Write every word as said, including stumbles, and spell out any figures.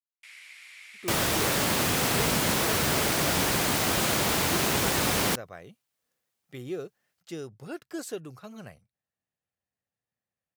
जाबाय। बेयो जोबोद गोसो दुंखांहोनाय!